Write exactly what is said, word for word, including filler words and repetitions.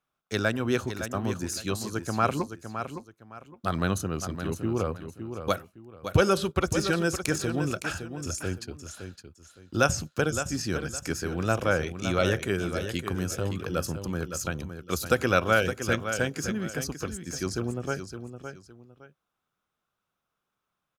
el año viejo que estamos deseosos de quemarlo, al menos en el sentido figurado. Bueno, pues las supersticiones que según la... Las supersticiones que según la R A E, y vaya que desde aquí comienza el asunto medio extraño, resulta que la R A E, ¿saben qué significa superstición según la R A E?